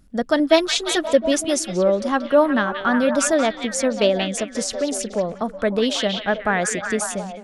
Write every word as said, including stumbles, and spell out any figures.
The conventions of the business world have grown up under the selective surveillance of this principle of predation or parasitism.